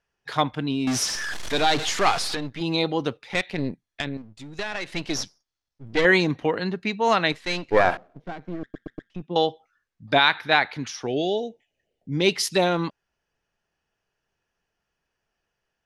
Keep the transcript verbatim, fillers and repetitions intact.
companies that I trust, and being able to pick and, and do that, I think is very important to people. And I think yeah. the fact that people back that control makes them